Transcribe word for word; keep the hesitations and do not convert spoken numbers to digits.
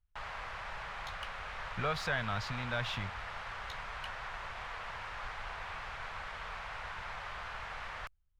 Left side na cylinder shape.